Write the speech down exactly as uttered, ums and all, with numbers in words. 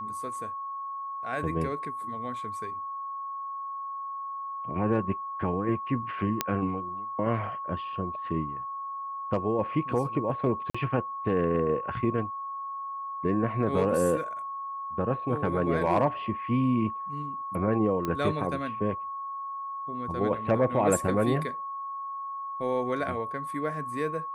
السؤال سهل. عدد تمام. الكواكب في المجموعة الشمسية. عدد الكواكب في المجموعة الشمسية. طب هو في كواكب مظبوط. أصلا اكتشفت آه، أخيرا؟ لأن احنا هو در- بص، آه، لا. درسنا هو هم ثمانية، قالوا. معرفش في مم. ثمانية ولا لا، هما تسعة، مش تمانية. فاكر. هما طب هو تمانية هما تمانية ثبتوا هو على بس كان في ثمانية؟ ك... هو هو لا، هو كان في واحد زيادة.